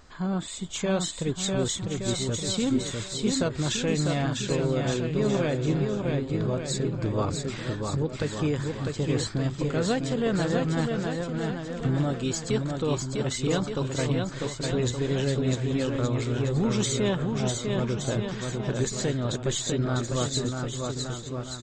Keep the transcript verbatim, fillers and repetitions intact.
Сейчас тридцать восемь пятьдесят семь и соотношение евро один двадцать два. Вот такие интересные показатели. Наверное, наверное, многие из тех, кто россиян, кто хранил свои сбережения в евро, уже в ужасе. Валюта обесценилась почти на двадцать.